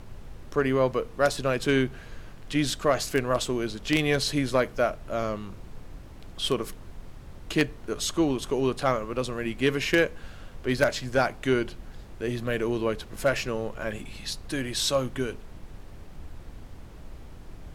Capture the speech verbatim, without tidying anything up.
pretty well, but Rasta ninety-two, Jesus Christ, Finn Russell is a genius. He's like that um, sort of kid at school that's got all the talent but doesn't really give a shit, but he's actually that good that he's made it all the way to professional, and he, he's dude he's so good.